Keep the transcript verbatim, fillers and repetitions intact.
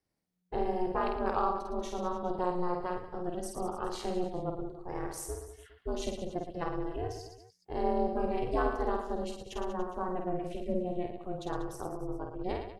Ee, belki böyle altı boş olan modellerden alırız. O aşağıya dolabını koyarsın. Bu şekilde planlarız. Ee, böyle yan taraflara işte çarşaflarla böyle figürleri koyacağımız alan olabilir.